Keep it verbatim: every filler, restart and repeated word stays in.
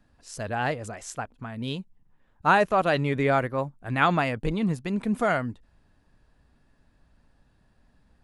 said I as I slapped my knee. "I thought I knew the article, and now my opinion has been confirmed."